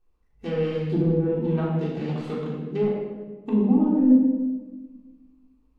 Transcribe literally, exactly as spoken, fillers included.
えー、自分になっていく約束で、でもゴール